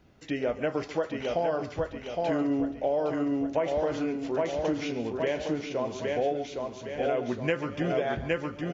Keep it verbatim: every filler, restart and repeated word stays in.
I've never threatened harm to our Vice President for Institutional Advancement, Johnson Bowles, and I would never do that. Never do.